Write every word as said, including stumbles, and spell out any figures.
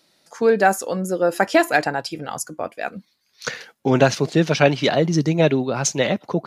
Cool, dass unsere Verkehrsalternativen ausgebaut werden. Und das funktioniert wahrscheinlich wie all diese Dinger. Du hast eine App, guckst